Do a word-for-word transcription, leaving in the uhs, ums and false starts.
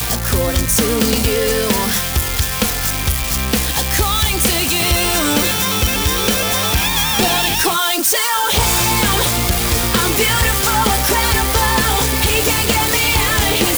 according to you, according to you. But according to him, I'm beautiful, incredible. He can't get me out of his